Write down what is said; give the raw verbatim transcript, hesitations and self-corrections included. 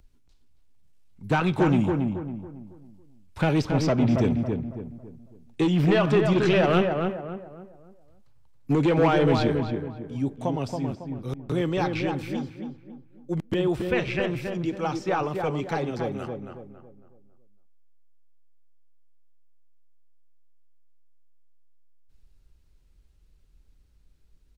Gary Conny prend responsabilité. Et Yvner te dit clair, hein? Nous avons moi et monsieur. Ils commencent à remettre à jeune fille, ou bien ils font jeune fille déplacer à l'enfermer dans la zone.